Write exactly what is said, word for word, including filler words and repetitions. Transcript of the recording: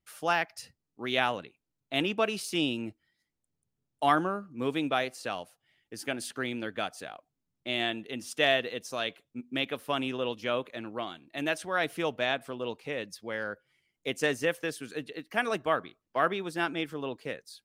reflect reality. Anybody seeing armor moving by itself is going to scream their guts out. And instead, it's like, make a funny little joke and run. And that's where I feel bad for little kids, where it's as if this was, it, it's kind of like Barbie. Barbie was not made for little kids.